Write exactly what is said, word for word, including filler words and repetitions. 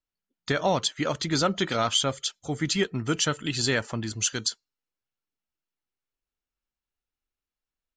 Der Ort wie auch die gesamte Grafschaft profitierten wirtschaftlich sehr von diesem Schritt.